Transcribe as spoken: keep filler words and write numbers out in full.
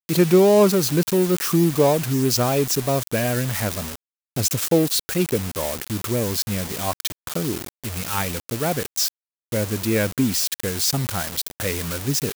It adores as little the true God who resides above there in heaven as the false pagan god who dwells near the Arctic Pole in the Isle of the Rabbits, where the dear beast goes sometimes to pay him a visit.